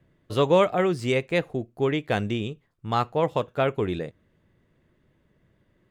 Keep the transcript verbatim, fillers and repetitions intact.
অজগৰ আৰু জীয়েকে শোক কৰি কান্দি মাকৰ সৎকাৰ কৰিলে